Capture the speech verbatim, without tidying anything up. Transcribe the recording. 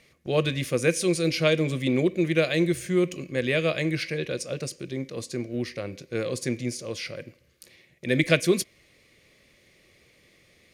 wurde die Versetzungsentscheidung sowie Noten wieder eingeführt und mehr Lehrer eingestellt als altersbedingt aus dem Ruhestand, äh, aus dem Dienst ausscheiden. In der Migrations